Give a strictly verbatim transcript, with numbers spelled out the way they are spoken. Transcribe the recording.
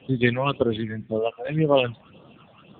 Continua la presidenta de l'Acadèmia Valenciana.